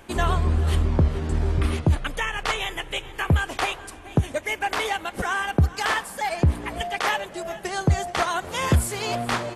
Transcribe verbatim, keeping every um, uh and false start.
You know, I'm tired of being the victim of hate. You're ripping me of my pride, for God's sake. I look like I've been doing